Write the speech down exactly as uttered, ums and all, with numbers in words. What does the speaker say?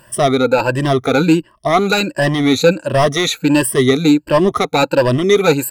ಸಾವಿರದ ಹದಿನಾಲ್ಕರಲ್ಲಿ online animation Rajesh ಫಿನೆಸ್ಸೆಯಲ್ಲಿ ಪ್ರಮುಖ ಪಾತ್ರವನ್ನು ನಿರ್ವಹಿಸಿದರು.